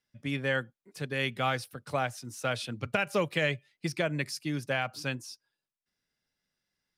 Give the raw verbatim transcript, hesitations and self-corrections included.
be there today, guys, for class in session, but that's okay. He's got an excused absence.